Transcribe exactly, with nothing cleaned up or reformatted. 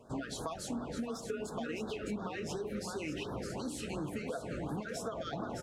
Mais fácil, mais transparente e mais eficiente. Isso significa mais trabalho.